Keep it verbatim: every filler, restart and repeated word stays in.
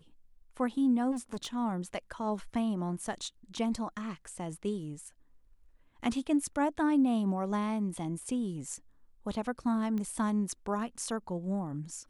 for he knows the charms that call fame on such gentle acts as these. And he can spread thy name o'er lands and seas, whatever clime the sun's bright circle warms.